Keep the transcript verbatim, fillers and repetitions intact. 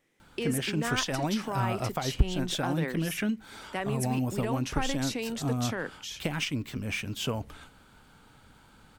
commission for selling, uh, a five percent selling others. commission, that means along we, with we a one percent uh, cashing commission. So